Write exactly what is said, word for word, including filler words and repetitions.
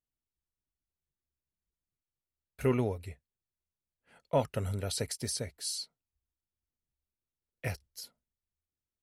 Prolog artonhundrasextiosex. ett.